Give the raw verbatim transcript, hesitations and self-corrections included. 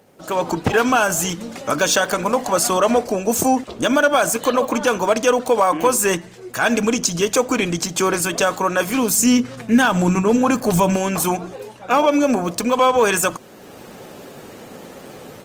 bakabakupira amazi bagashaka ngo no kubasohoramo ku ngufu, nyamara bazi ko no kurya ngo barya ari uko bakoze. Kandi muri iki gihe cyo kwirinda iki cyorezo cya coronavirus nta muntu n'umwe uri kuva mu nzu, aho bamwe mu butumwa baba bohereza